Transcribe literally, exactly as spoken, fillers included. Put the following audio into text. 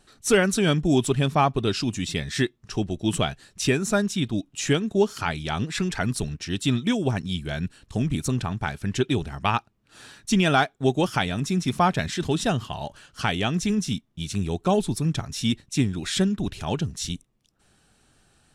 自然资源部昨天发布的数据显示，初步估算，前三季度全国海洋生产总值近六万亿元，同比增长 百分之六点八。近年来，我国海洋经济发展势头向好，海洋经济已经由高速增长期进入深度调整期。